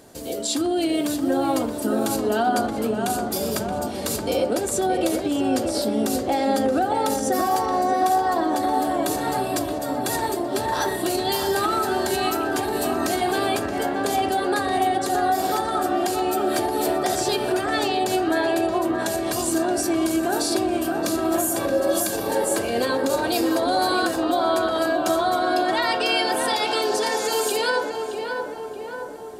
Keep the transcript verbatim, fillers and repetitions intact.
주위는 온통 lovely 내 눈 속에 비친 aerosol I'm feeling lonely 내 마음 끝대고 말해줘 honey 다시 crying in my room 손 쉬고 싶어 And I want it more, more, more I give a second chance to you